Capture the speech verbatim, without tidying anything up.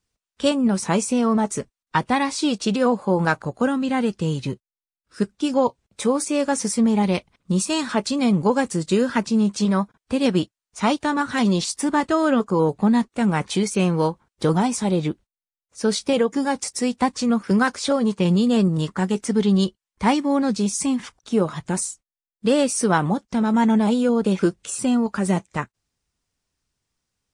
腱の再生を待つ新しい治療法が試みられている。復帰後、調整が進められ、にせんはちねんごがつじゅうはちにちのテレビ埼玉杯に出馬登録を行ったが抽選を除外される。そしてろくがつついたちの富岳賞にてにねんにかげつぶりに待望の実戦復帰を果たす。レースは持ったままの内容で復帰戦を飾った。